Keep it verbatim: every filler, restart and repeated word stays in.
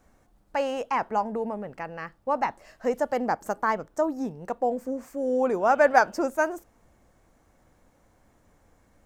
ไปแอบลองดูมาเหมือนกันนะว่าแบบเฮ้ยจะเป็นแบบสไตล์แบบเจ้าหญิงกระโปรงฟูๆหรือว่าเป็นแบบชุดสั้น